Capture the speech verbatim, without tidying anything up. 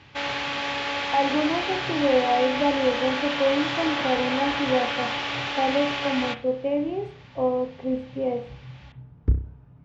Algunas antigüedades valiosas se pueden comprar en las subastas, tales como sotebies o crispies.